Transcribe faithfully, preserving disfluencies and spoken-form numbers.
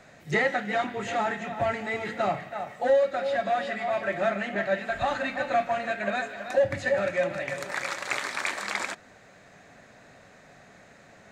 जे तक जामपुर शहर जो पानी नहीं निकता ओ तक शहबाज शरीफ अपने घर नहीं बैठा, जे तक आखिरी कतरा पानी का कड़वा वो पीछे घर गया उठाई।